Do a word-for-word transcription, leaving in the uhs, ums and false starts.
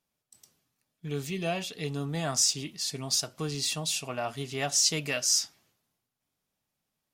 Le village est nommé ainsi selon sa position sur la rivière Siegas.